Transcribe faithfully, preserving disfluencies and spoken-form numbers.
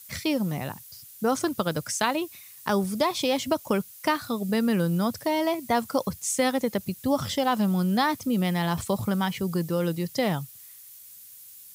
קחיר מאילת. באופן פרדוקסלי, העובדה שיש בה כל כך הרבה מלונות כאלה, דווקא עוצרת את הפיתוח שלה ומונעת ממנה להפוך למשהו גדול עוד יותר.